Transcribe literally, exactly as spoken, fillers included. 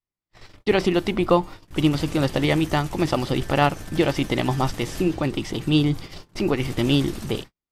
Y ahora sí, lo típico, venimos aquí donde está la llamita, comenzamos a disparar. Y ahora sí tenemos más de cincuenta y seis mil, cincuenta y siete mil de